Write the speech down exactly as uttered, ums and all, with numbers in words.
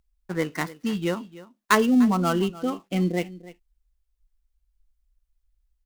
del castillo hay un monolito en